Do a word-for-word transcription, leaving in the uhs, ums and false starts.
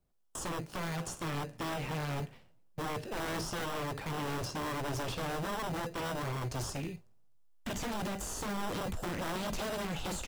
some thoughts that they had with Arizona coming into the organization and really what they wanted to see. I tell you, that's so important. We have to have in our history